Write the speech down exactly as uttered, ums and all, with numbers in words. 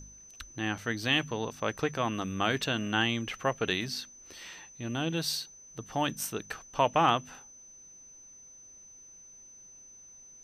Now, for example, if I click on the motor named properties, you'll notice the points that pop up